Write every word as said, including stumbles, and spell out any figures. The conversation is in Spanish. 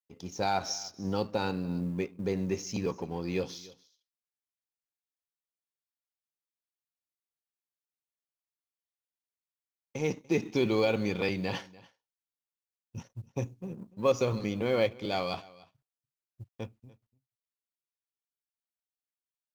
quizás no tan be- bendecido como Dios. Este es tu lugar, mi reina. Vos sos mi nueva esclava.